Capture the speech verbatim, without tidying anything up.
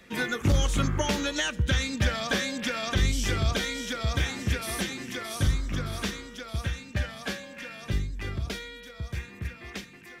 To the cross and bone, and that's danger, danger, danger, danger, danger, danger, danger, danger, danger, danger, danger.